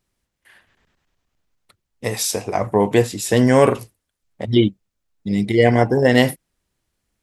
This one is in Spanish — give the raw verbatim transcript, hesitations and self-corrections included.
Esa es la propia, sí, señor. Ey, tienen que llamarte de Netflix.